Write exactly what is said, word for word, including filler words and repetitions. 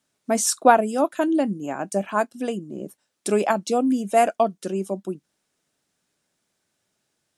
Mae sgwario canlyniad y rhagflaenydd drwy adio nifer odrif o bwyntiau.